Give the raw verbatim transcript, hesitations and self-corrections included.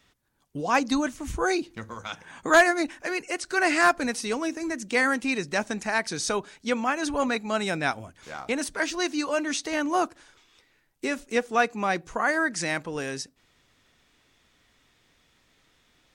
Why do it for free? Right. Right? I mean, I mean, it's going to happen. It's the only thing that's guaranteed is death and taxes. So you might as well make money on that one. Yeah. And especially if you understand, look, if if like my prior example is